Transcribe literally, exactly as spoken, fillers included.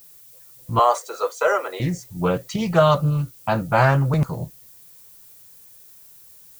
Masters of ceremonies were Teegarden and Van Winkle.